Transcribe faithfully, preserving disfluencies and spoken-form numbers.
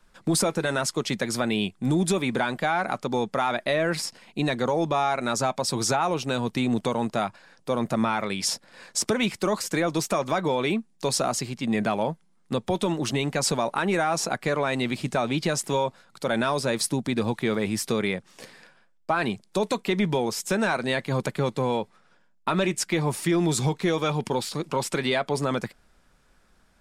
Musel teda naskočiť tzv. Núdzový brankár a to bol práve Ayres, inak rollbar na zápasoch záložného tímu Toronto, Toronto Marlies. Z prvých troch striel dostal dva góly, to sa asi chytiť nedalo, no potom už neinkasoval ani raz a Caroline vychytal víťazstvo, ktoré naozaj vstúpi do hokejovej histórie. Páni, toto keby bol scenár nejakého takého toho amerického filmu z hokejového prostredia, poznáme tak